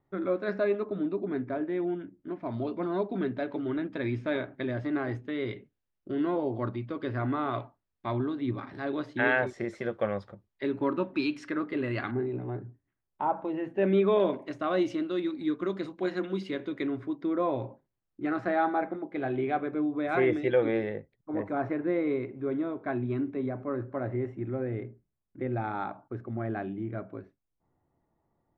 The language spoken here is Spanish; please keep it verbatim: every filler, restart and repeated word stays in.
La otra está viendo como un documental de un, uno famoso, bueno, no documental, como una entrevista que le hacen a este, uno gordito que se llama Paulo Dybala, algo así, Ah, el, sí, sí lo conozco. el gordo Pix, creo que le llaman y la madre. Ah, pues este amigo estaba diciendo, yo, yo creo que eso puede ser muy cierto, que en un futuro ya no se va a llamar como que la Liga B B V A, Sí, en sí medio lo como que, vi. como que Es- va a ser de dueño caliente, ya por, por así decirlo, de, de la, pues como de la liga, pues.